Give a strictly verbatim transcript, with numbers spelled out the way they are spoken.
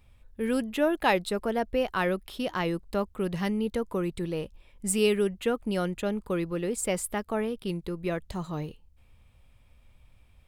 ৰুদ্ৰৰ কাৰ্যকলাপে আৰক্ষী আয়ুক্তক ক্ৰোধান্বিত কৰি তোলে, যিয়ে ৰুদ্ৰক নিয়ন্ত্ৰণ কৰিবলৈ চেষ্টা কৰে কিন্তু ব্যৰ্থ হয়।